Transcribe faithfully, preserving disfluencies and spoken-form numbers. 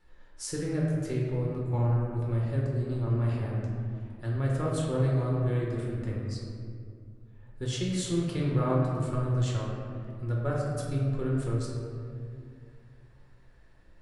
sitting at the table in the corner with my head leaning on my hand, and my thoughts running on very different things. The sheikh soon came round to the front of the shop, and the baskets being put in first,